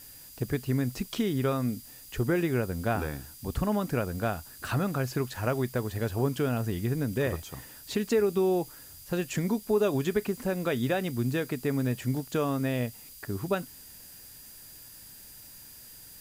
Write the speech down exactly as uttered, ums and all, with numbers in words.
대표팀은 특히 이런 조별리그라든가 네. 뭐 토너먼트라든가 가면 갈수록 잘하고 있다고 제가 저번 주에 나와서 얘기했는데 그렇죠. 실제로도 사실 중국보다 우즈베키스탄과 이란이 문제였기 때문에 중국전의 그 후반